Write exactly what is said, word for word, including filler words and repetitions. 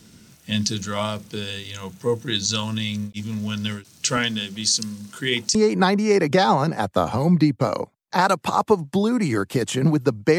and to draw up, uh, you know, appropriate zoning, even when they're trying to be some creative. eight ninety-eight a gallon at the Home Depot. Add a pop of blue to your kitchen with the Bear